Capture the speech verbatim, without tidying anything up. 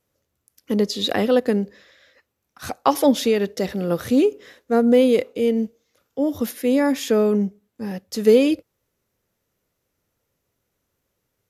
En dit is dus eigenlijk een geavanceerde technologie waarmee je in ongeveer zo'n uh, twee